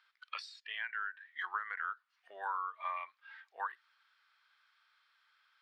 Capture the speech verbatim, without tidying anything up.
a standard urimeter or um, or